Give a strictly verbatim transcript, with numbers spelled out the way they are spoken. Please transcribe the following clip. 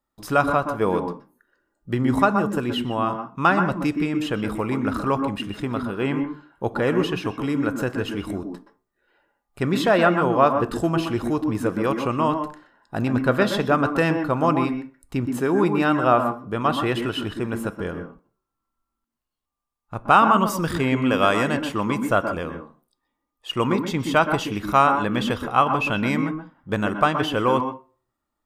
מוצלחת ועוד. במיוחד נרצה לשמוע מהם הטיפים שהם יכולים לחלוק עם שליחים אחרים או כאלו ששוקלים לצאת לשליחות. כמי שהיה מעורב בתחום השליחות מזוויות שונות, אני מקווה שגם אתם, כמוני, תמצאו עניין רב במה שיש לשליחים לספר. הפעם אנו שמחים לראיין את שלומית סטלר. שלומית שימשה כשליחה למשך ארבע שנים בין אלפיים ושלוש